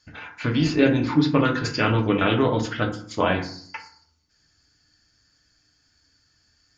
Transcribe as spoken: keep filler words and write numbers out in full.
Verwies er den Fußballer Cristiano Ronaldo auf Platz zwei.